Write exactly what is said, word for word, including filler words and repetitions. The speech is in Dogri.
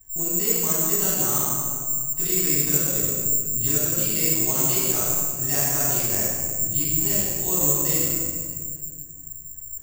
उनके मांझे का नाम त्रिवेंद्र जगती के गुआंढी का इलाका जी है जिथे वो रोते हैं।